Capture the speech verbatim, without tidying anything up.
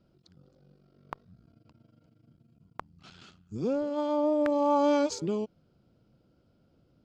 There's no